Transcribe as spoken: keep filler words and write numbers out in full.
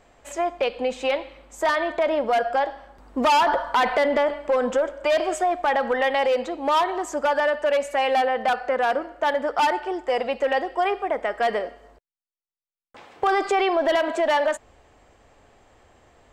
X ray technician, sanitary worker, ward attender போன்றோர் தேர்வு செய்யப்பட உள்ளனர் என்று மாநில சுகாதாரத்துறை செயலாளர் டாக்டர் அருண் தனது அறிக்கையில் தெரிவித்துள்ளது குறிப்பிடத்தக்கது. புதுச்சேரி முதலமைச்சர் ரங்க